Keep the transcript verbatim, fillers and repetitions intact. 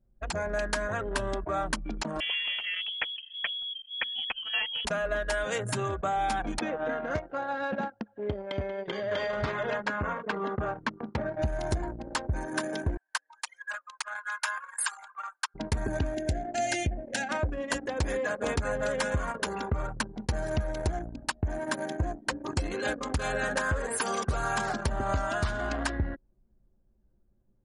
Kala na ngoba, kala na wezoba, kala kala, yeah yeah, kala na ngoba, hey, abe abe abe kala na ngoba, utile kala na wezoba.